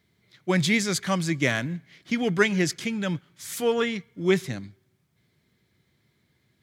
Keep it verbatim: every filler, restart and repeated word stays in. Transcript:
When Jesus comes again, he will bring his kingdom fully with him.